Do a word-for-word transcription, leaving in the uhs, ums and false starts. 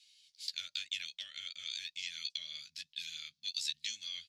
uh, uh, you know, uh, uh, you know, uh, the uh, what was it, Duma